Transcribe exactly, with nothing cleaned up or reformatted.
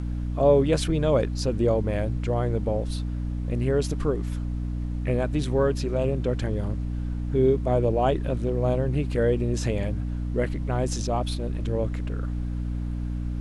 "Oh, yes, we know it," said the old man, drawing the bolts, "and here is the proof." And at these words he let in D'Artagnan, who, by the light of the lantern he carried in his hand, recognized his obstinate interlocutor.